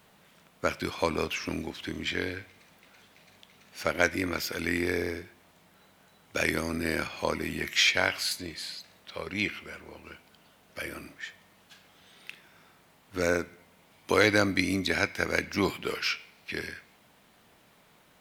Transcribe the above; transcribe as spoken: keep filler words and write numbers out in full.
وقتی حالاتشون گفته میشه فقط یه مسئله بیان حال یک شخص نیست، تاریخ در واقع بیان میشه و باید هم به این جهت توجه داشت که